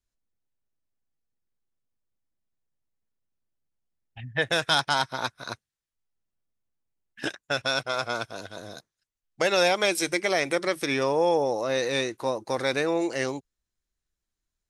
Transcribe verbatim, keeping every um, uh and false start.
Bueno, déjame decirte que la gente prefirió eh, eh, co- correr en un, en un